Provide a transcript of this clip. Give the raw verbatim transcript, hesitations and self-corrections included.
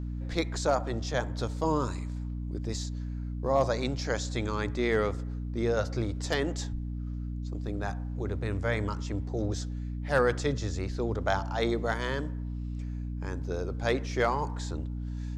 picks up in chapter five with this rather interesting idea of the earthly tent, something that would have been very much in Paul's heritage as he thought about Abraham and the, the patriarchs, and